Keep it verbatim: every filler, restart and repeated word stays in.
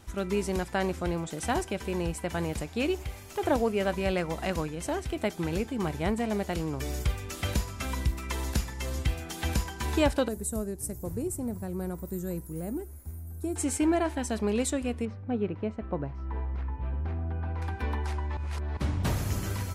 Φροντίζει να φτάνει η φωνή μου σε εσάς και αυτή είναι η Στεφανία Τσακίρη. Τα τραγούδια τα διαλέγω εγώ για εσάς και τα επιμελείται η Μαριάντζελα Μεταλλινού. Και αυτό το επεισόδιο της εκπομπής είναι βγαλμένο από τη ζωή που λέμε και έτσι σήμερα θα σας μιλήσω για τις μαγειρικές εκπομπές.